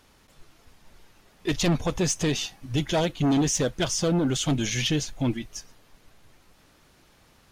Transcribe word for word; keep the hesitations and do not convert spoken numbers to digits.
Étienne protestait, déclarait qu'il ne laissait à personne le soin de juger sa conduite.